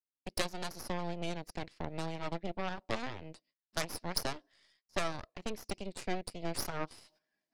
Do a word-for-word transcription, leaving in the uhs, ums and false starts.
it doesn't necessarily mean it's good for a million other people out there, and vice versa. So I think sticking true to yourself